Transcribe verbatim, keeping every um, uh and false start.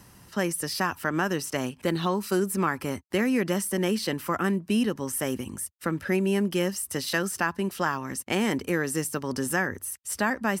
place to shop for Mother's Day than Whole Foods Market. They're your destination for unbeatable savings, from premium gifts to show-stopping flowers and irresistible desserts. Start by